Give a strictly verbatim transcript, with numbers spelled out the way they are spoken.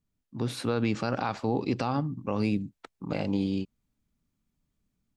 بص بقى، بيفرقع في بقي طعم رهيب يعني.